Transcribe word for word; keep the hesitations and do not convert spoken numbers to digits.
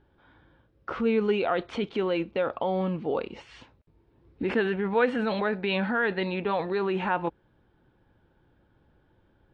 clearly articulate their own voice. Because if your voice isn't worth being heard, then you don't really have a